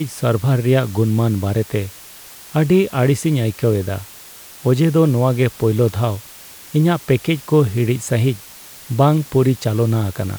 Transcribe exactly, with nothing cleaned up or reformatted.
ᱥᱟᱨᱵᱷᱟᱨ ᱨᱮᱭᱟᱜ ᱜᱩᱱᱢᱟᱱ ᱵᱟᱨᱮᱛᱮ ᱟᱹᱰᱤ ᱟᱹᱲᱤᱥᱤᱧ ᱟᱹᱭᱠᱟᱹᱣ ᱮᱫᱟ ᱚᱡᱮᱫᱚ ᱱᱚᱶᱟ ᱜᱮ ᱯᱳᱭᱞᱳ ᱫᱷᱟᱣ ᱤᱧᱟᱹᱜ ᱯᱮᱠᱮᱡ ᱠᱚ ᱦᱤᱲᱤᱡ ᱥᱟᱹᱦᱤᱡ ᱵᱟᱝ ᱯᱚᱨᱤᱪᱟᱞᱚᱱᱟ ᱟᱠᱟᱱᱟ ᱾